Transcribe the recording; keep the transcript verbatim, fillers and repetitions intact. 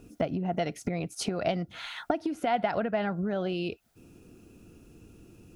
that you had that experience too. And like you said, that would have been a really